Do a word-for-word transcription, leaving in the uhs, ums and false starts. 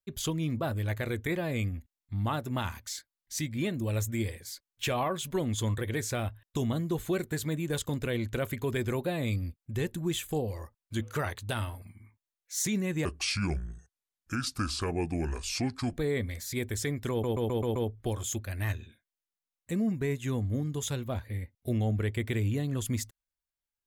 Gibson invade la carretera en Mad Max, siguiendo a las diez. Charles Bronson regresa tomando fuertes medidas contra el tráfico de droga en Death Wish cuatro, The Crackdown. Cine de acción. Este sábado a las ocho p m siete Centro por su canal. En un bello mundo salvaje, un hombre que creía en los misterios